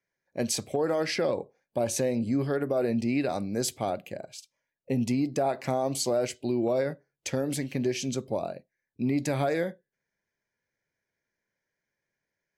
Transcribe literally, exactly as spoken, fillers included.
And support our show by saying you heard about Indeed on this podcast. Indeed.com slash Blue Wire. Terms and conditions apply. Need to hire?